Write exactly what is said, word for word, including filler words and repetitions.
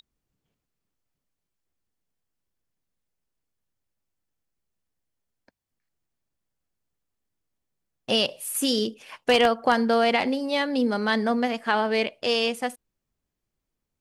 Eh, sí, pero cuando era niña mi mamá no me dejaba ver esas